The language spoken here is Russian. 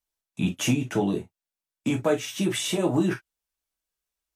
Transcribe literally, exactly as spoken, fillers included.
и титулы, и почти все высшие